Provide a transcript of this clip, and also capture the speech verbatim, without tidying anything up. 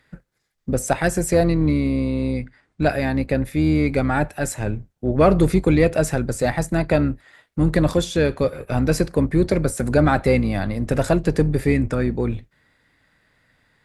بس حاسس يعني اني لا، يعني كان في جامعات اسهل وبرضه في كليات اسهل، بس يعني حاسس ان أنا كان ممكن اخش ك- هندسة كمبيوتر بس في جامعة تاني. يعني انت دخلت طب فين؟ طيب قولي.